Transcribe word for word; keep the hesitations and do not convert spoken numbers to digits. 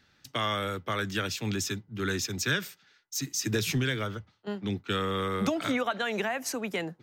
par, par la direction de, de la S N C F, c'est, c'est d'assumer la grève. Mmh. Donc, euh, donc il y aura bien une grève ce week-end.